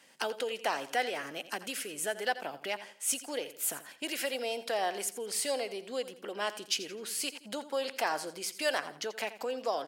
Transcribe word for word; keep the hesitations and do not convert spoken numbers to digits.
Autorità italiane a difesa della propria sicurezza. Il riferimento è all'espulsione dei due diplomatici russi dopo il caso di spionaggio che ha coinvolto